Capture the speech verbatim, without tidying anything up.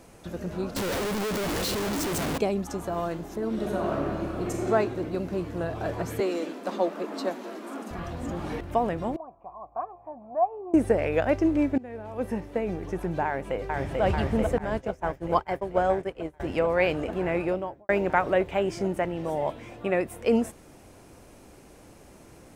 Of a computer, all the other opportunities like games design, film design. It's great that young people are, are seeing the whole picture. It's fantastic. Volume, oh my god, that's amazing! I didn't even know that was a thing, which is embarrassing. embarrassing. Like you can submerge yourself in whatever world it is that you're in. You know, you're not worrying about locations anymore. You know, it's in